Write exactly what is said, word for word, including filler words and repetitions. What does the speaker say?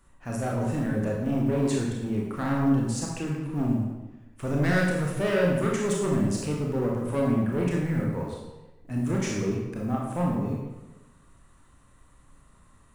has that within her that may raise her to be a crowned and sceptered queen, for the merit of a fair and virtuous woman is capable of performing greater miracles, and virtually, though not formally,